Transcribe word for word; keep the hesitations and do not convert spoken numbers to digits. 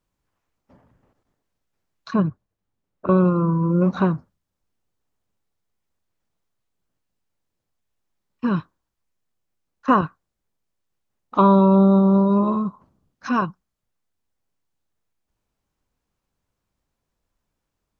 ค่ะอ๋อค่ะค่ะค่ะอ๋อค่ะ